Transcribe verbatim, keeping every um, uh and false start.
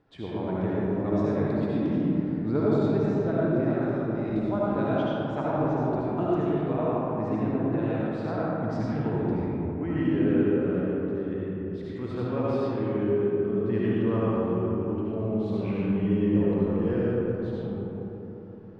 Sur la maquette, vous l'observez tout de suite, nous avons ce festival de théâtre des trois villages. Ça représente un territoire, mais également derrière tout ça, une sacrée beauté. Oui, euh, ce qu'il faut savoir, c'est que notre territoire de Hautron, Saint-Geniez, André-Pierre sont